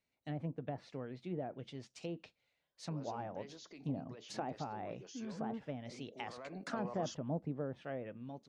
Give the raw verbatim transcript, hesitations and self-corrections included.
And I think the best stories do that, which is take some wild, you know, sci-fi slash fantasy-esque concept, a multiverse, right, a multi